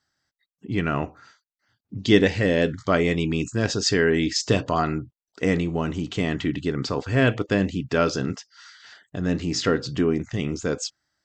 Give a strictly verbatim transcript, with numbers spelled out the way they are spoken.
you know, get ahead by any means necessary, step on anyone he can to to get himself ahead, but then he doesn't. And then he starts doing things that's